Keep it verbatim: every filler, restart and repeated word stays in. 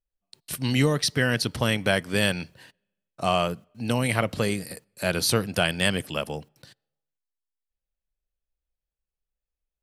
from your experience of playing back then, uh, knowing how to play at a certain dynamic level,